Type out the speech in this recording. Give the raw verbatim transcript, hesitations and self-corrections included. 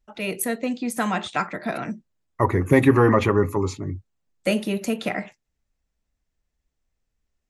update. So thank you so much, Doctor Cohn. Okay, thank you very much, everyone, for listening. Thank you. Take care.